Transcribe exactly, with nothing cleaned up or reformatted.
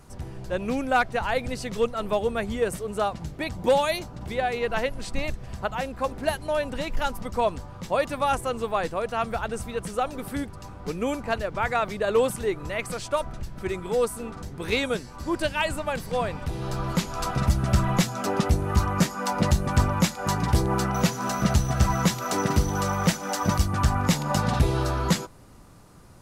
Denn nun lag der eigentliche Grund an, warum er hier ist. Unser Big Boy, wie er hier da hinten steht, hat einen komplett neuen Drehkranz bekommen. Heute war es dann soweit. Heute haben wir alles wieder zusammengefügt und nun kann der Bagger wieder loslegen. Nächster Stopp für den großen Bremen. Gute Reise, mein Freund!